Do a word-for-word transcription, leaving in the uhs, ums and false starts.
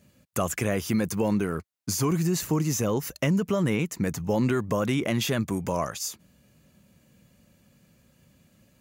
Dat krijg je met Wonder. Zorg dus voor jezelf en de planeet met Wonder Body en Shampoo Bars.